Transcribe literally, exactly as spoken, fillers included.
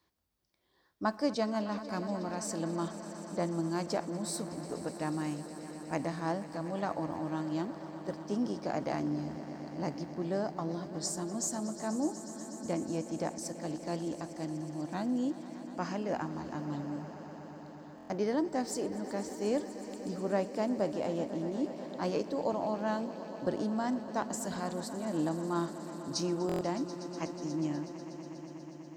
Maka janganlah kamu merasa lemah dan mengajak musuh untuk berdamai, padahal kamulah orang-orang yang tertinggi keadaannya. Lagi pula Allah bersama-sama kamu dan Ia tidak sekali-kali akan mengurangi pahala amal-amalmu. Di dalam tafsir Ibn Katsir dihuraikan bagi ayat ini, ayat itu orang-orang beriman tak seharusnya lemah jiwa dan hatinya.